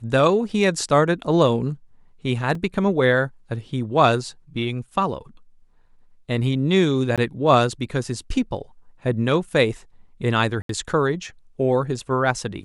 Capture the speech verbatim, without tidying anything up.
Though he had started alone, he had become aware that he was being followed, and he knew that it was because his people had no faith in either his courage or his veracity.